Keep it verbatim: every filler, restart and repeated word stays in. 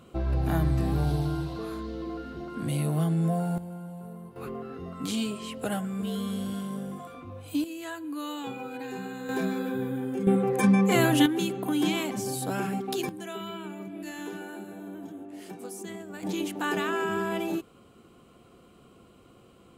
Amor, meu amor, diz pra mim, e agora? Eu já me conheço, ai que droga. Você vai disparar e